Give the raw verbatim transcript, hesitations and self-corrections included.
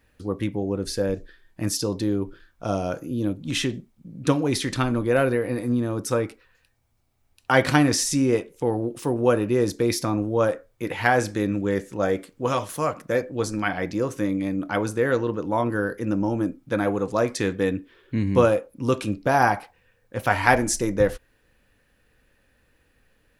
where people would have said, and still do, uh, you know, you should, don't waste your time, don't get out of there. And, and you know, it's like, I kind of see it for, for what it is based on what it has been with like, well, fuck, that wasn't my ideal thing. And I was there a little bit longer in the moment than I would have liked to have been. Mm-hmm. But looking back, if I hadn't stayed there,